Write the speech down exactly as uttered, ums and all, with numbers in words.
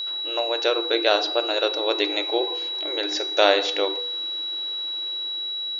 नौ हज़ार रुपये के आसपास नजर आता हुआ देखने को मिल सकता है स्टॉक।